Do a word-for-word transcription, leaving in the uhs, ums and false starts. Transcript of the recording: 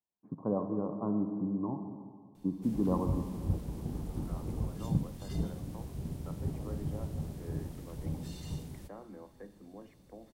Je ferai la revue à Anne Estinement, le site de la revue. Non, moi, c'est intéressant. En fait, tu vois déjà, euh, j'aimerais bien que ça, mais en fait, moi, je pense